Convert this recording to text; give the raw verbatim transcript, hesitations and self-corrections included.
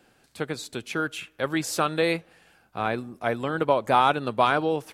took us to church every Sunday. I, I learned about God in the Bible